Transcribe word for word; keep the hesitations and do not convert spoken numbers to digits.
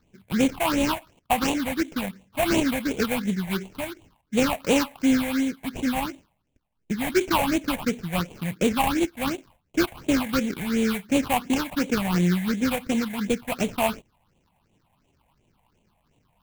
Geçen yine adam dedi ki hemen dedi eve gideceksin. Yine ev düğmenin içine yedi tane top atacaksın. Özellikle çok sevdiği tekafiyel kötü var. Yedi rakamı buradaki esas